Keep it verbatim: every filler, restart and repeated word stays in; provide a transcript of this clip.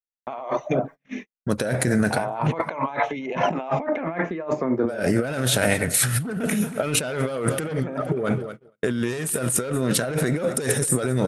آه. متأكد انك عارف؟ آه، هفكر معاك فيه. انا هفكر معاك فيه اصلا لا دلوقتي. يبقى انا مش عارف. انا مش عارف بقى، قلت لك عفوا. اللي يسأل سؤال ومش عارف اجابته يتحسب عليه نقطة.